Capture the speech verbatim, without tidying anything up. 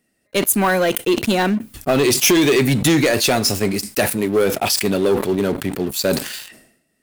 it's more like eight p.m. And it's true that if you do get a chance, I think it's definitely worth asking a local. You know, people have said